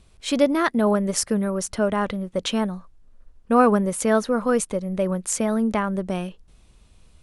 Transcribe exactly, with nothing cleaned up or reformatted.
She did not know when the schooner was towed out into the channel, nor when the sails were hoisted and they went sailing down the bay.